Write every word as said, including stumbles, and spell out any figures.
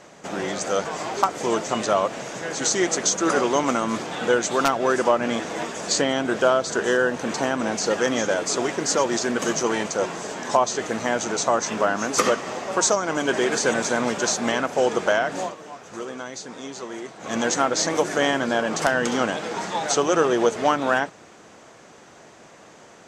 The hot fluid comes out. So you see it's extruded aluminum. There's, we're not worried about any sand or dust or air and contaminants of any of that. So we can sell these individually into caustic and hazardous harsh environments. But for selling them into data centers, then we just manifold the back really nice and easily. And there's not a single fan in that entire unit. So literally with one rack